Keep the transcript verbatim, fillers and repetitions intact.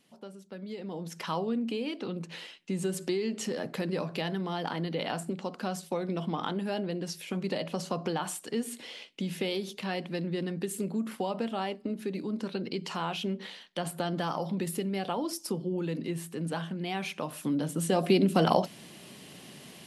Dass es bei mir immer ums Kauen geht und dieses Bild äh, könnt ihr auch gerne mal eine der ersten Podcast-Folgen nochmal anhören, wenn das schon wieder etwas verblasst ist. Die Fähigkeit, wenn wir einen Bissen gut vorbereiten für die unteren Etagen, dass dann da auch ein bisschen mehr rauszuholen ist in Sachen Nährstoffen. Das ist ja auf jeden Fall auch